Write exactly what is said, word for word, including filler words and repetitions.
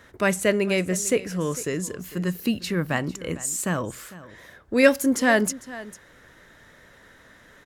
by sending by over sending six over horses, six horses for the feature, for the event, feature event itself. itself. We often turned...